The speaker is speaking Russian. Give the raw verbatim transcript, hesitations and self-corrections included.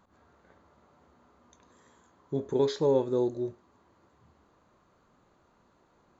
у прошлого в долгу